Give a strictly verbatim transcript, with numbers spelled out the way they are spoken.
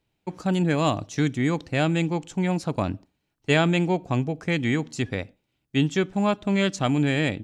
뉴욕 한인회와 주 뉴욕 대한민국 총영사관, 대한민국 광복회 뉴욕지회, 민주평화통일자문회의